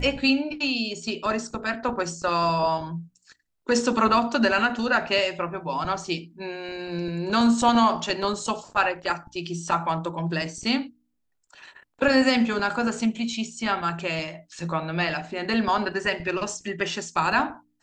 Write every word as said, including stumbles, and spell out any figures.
E quindi sì, ho riscoperto questo, questo prodotto della natura che è proprio buono, sì. Mm, non sono, cioè, non so fare piatti chissà quanto complessi, però ad esempio una cosa semplicissima, ma che secondo me è la fine del mondo, ad esempio lo s- il pesce spada.